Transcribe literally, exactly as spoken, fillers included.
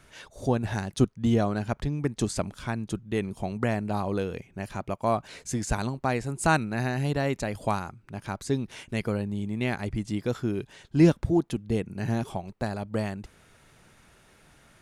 ควรหาจุดเดียวนะครับซึ่งเป็นจุดสำคัญจุดเด่นของแบรนด์เราเลยนะครับแล้วก็สื่อสารลงไปสั้นๆนะฮะให้ได้ใจความนะครับซึ่งในกรณีนี้เนี่ย ไอ พี จี ก็คือเลือกพูดจุดเด่นนะฮะของแต่ละแบรนด์